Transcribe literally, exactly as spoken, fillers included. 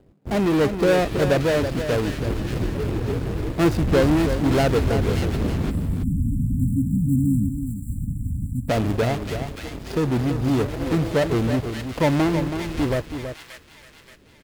Un électeur est d'abord un citoyen. Un citoyen, il a des problèmes. Le candidat, c'est de lui dire, une fois élu, comment il va